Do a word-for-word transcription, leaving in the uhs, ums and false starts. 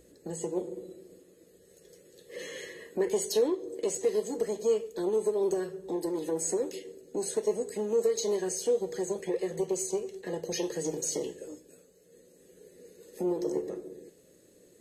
Ben, c'est bon. Ma question, espérez-vous briguer un nouveau mandat en deux mille vingt-cinq ou souhaitez-vous qu'une nouvelle génération représente le R D P C à la prochaine présidentielle? Vous ne m'entendez pas.